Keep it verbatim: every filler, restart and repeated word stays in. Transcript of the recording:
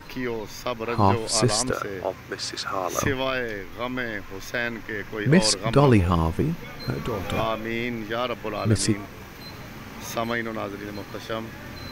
half-sister of Missus Harlow. Miss Dolly Harvey, her daughter. Missus